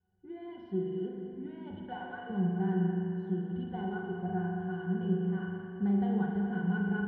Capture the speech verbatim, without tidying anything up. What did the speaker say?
เย่สือเย่ที่แปลว่ารวมกันสือที่แปลว่าอุปราคานั่นเองค่ะในไต้หวันจะสามารถรับ